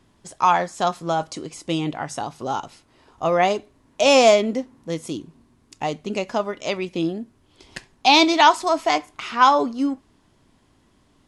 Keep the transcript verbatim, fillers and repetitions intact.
our self-love to expand our self-love. All right. And let's see. I think I covered everything. And it also affects how you